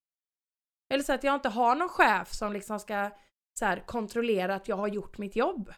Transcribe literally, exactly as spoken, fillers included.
Eller så att jag inte har någon chef som liksom ska så här, kontrollera att jag har gjort mitt jobb.